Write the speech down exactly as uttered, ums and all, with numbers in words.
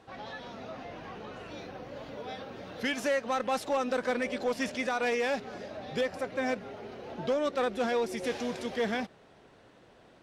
फिर से एक बार बस को अंदर करने की कोशिश की जा रही है। देख सकते हैं दोनों तरफ जो है वो शीशे टूट चुके हैं।